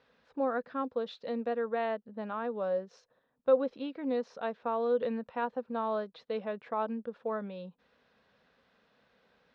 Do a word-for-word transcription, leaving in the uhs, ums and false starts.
more accomplished and better read than I was, but with eagerness I followed in the path of knowledge they had trodden before me.